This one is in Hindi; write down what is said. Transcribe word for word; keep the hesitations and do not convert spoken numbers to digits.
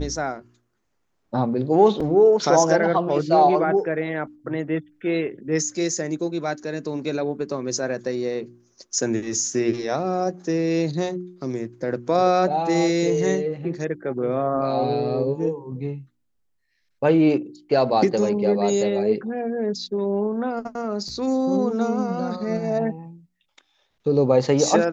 हमेशा। हाँ बिल्कुल, वो वो सॉन्ग है खासकर ना अगर हमेशा। फौजियों की और बात वो करें, अपने देश के देश के सैनिकों की बात करें, तो उनके लबों पे तो हमेशा रहता ही है, संदेश से आते हैं हमें तड़पाते पाते हैं कि हैं घर कब आओगे, आओगे। भाई क्या कि बात है भाई, क्या तुम्हारे बात है लिए भाई। घर सोना सोना सोना है। है। चलो भाई सही है। और